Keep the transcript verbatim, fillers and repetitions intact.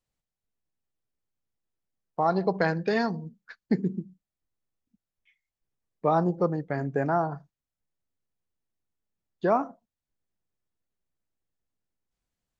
पानी को पहनते हैं हम? पानी को नहीं पहनते ना। क्या?